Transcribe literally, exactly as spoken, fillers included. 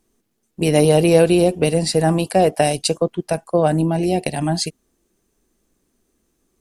Bidaiari horiek beren zeramika eta etxekotutako animaliak eraman zituzten.